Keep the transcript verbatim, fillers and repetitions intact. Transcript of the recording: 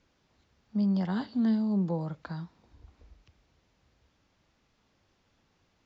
минеральная уборка